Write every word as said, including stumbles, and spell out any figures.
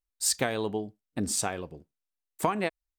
scalable, and saleable. Find out